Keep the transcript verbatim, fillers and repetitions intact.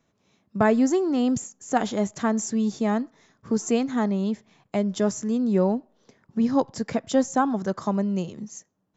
by using names such as Tan Swie Hian Hussein Haniff and Joscelin Yeo we hope to capture some of the common names